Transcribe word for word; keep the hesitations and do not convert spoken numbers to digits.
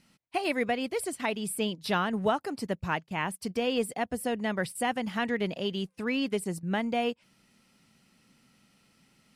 Hey, everybody, this is Heidi Saint John. Welcome to the podcast. Today is episode number seven hundred eighty-three. This is Monday,